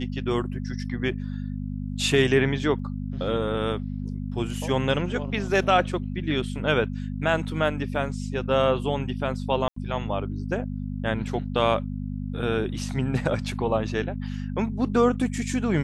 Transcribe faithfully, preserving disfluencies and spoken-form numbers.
iki dört üç üç gibi şeylerimiz yok. Ee, pozisyonlarımız yok. Bizde daha çok biliyorsun, evet, man to man defense ya da zone defense falan filan var bizde. Yani çok daha e, isminde açık olan şeyler. Ama bu dört üç üçü de uyum